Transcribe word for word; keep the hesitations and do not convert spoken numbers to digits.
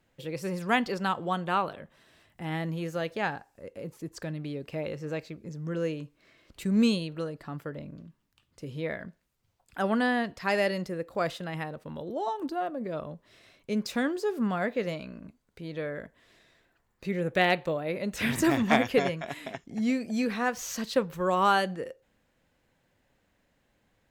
I guess his rent is not one dollar. And he's like, yeah, it's it's going to be okay. This is actually is really, to me, really comforting to hear. I want to tie that into the question I had from a long time ago. In terms of marketing, Peter, Peter the bag boy, in terms of marketing, you you have such a broad